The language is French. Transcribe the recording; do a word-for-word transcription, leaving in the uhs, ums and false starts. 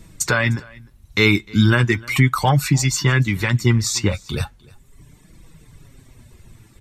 Einstein est l'un des plus grands physiciens du vingtième siècle.